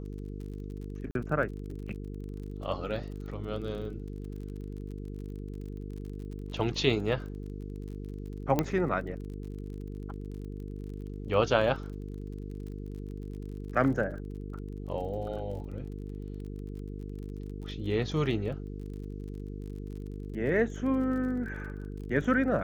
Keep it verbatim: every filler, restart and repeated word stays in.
지금 살아있지. 아 그래? 그러면은 정치인이야? 정치인은 아니야. 여자야? 남자야. 어 그래? 혹시 예술인이야? 예술... 예술인은